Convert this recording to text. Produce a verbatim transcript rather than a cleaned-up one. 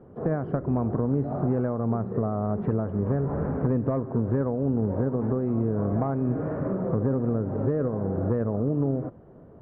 Așa cum am promis, ele au rămas la același nivel, eventual cu zero virgulă unu, zero virgulă doi bani sau zero virgulă zero zero unu.